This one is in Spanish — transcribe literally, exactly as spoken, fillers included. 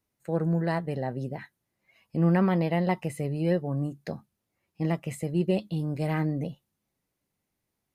fórmula de la vida, en una manera en la que se vive bonito, en la que se vive en grande.